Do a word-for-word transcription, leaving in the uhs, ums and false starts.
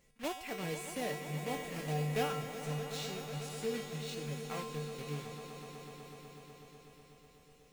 What have I said and what have I done? Thought she, as soon as she was out of the room.